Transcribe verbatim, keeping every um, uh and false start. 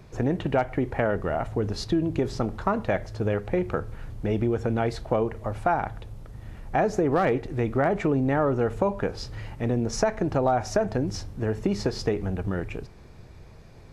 It's an introductory paragraph where the student gives some context to their paper, maybe with a nice quote or fact. As they write, they gradually narrow their focus, and in the second to last sentence, their thesis statement emerges.